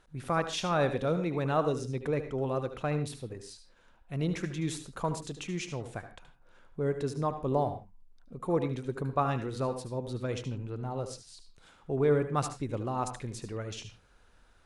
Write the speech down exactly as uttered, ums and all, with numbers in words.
We fight shy of it only when others neglect all other claims for this and introduce the constitutional factor, where it does not belong, according to the combined results of observation and analysis, or where it must be the last consideration.